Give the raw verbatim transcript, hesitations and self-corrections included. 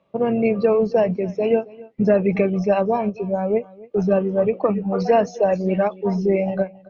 amahoro n'ibyo uzagezayo nzabigabiza abanzi bawe uzabiba ariko ntuzasarura uzenga